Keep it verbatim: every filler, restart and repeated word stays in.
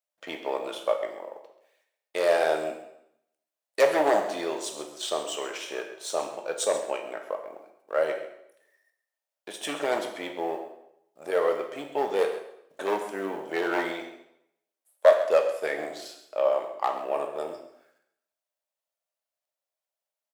people in this fucking world. And everyone deals with some sort of shit some at some point in their fucking life, right? There's two kinds of people. There are the people that go through very fucked up things. Um, I'm one of them.